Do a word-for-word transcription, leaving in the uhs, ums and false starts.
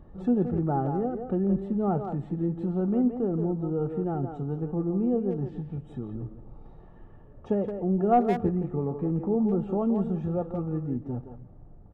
L'azione primaria per insinuarsi silenziosamente nel mondo della finanza, dell'economia e delle istituzioni. C'è un grave pericolo che incombe su ogni società progredita.